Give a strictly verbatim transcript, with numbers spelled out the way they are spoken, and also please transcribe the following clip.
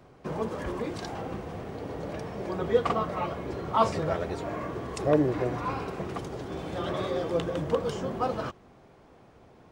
كنتوا حلوين ولا بيطلق على عصر على جسمه يعني البرد الشوط برضه